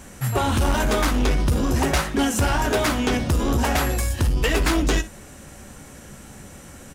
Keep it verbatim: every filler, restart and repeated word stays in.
बहारों में तू है, नजारों में तू है, देखूं